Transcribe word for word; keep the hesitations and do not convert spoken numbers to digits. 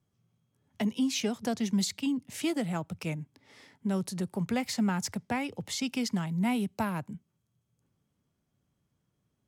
Een inzicht dat dus misschien verder helpen kan, noot de complexe maatschappij op zoek is naar nieuwe paden.